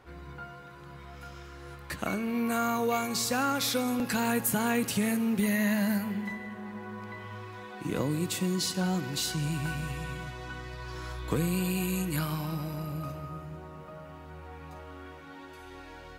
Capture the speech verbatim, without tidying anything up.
看那晚霞盛开在天边，有一群向西归鸟。